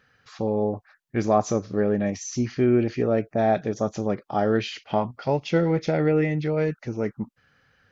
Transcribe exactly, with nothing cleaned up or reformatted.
full. There's lots of really nice seafood if you like that. There's lots of like Irish pub culture, which I really enjoyed because like